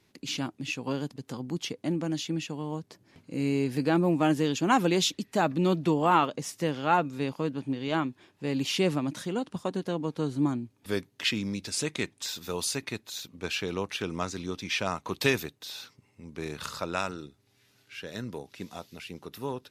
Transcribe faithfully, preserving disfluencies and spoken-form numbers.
אישה משוררת בתרבות שאין בה נשים משוררות, וגם במובן הזה היא ראשונה, אבל יש איתה בנות דורר, אסתר רב ויכולת בת מרים ואלישבע, מתחילות פחות או יותר באותו זמן. וכשהיא מתעסקת ועוסקת בשאלות של מה זה להיות אישה, כותבת בחלל שאין בו כמעט נשים כותבות,